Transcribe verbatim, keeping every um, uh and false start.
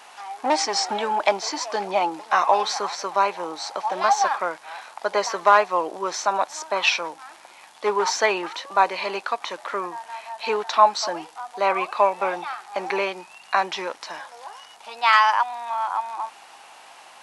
Missus Nhung and Sister Nhang are also survivors of the massacre, but their survival was somewhat special. They were saved by the helicopter crew, Hugh Thompson, Larry Colburn, and Glenn Andreotta.